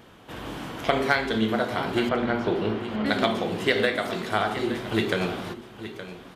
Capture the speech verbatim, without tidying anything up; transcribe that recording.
ค่อนข้างจะมีมาตรฐานที่ค่อนข้างสูงนะครับผมเทียบได้กับสินค้าที่ผลิตกันผลิตกัน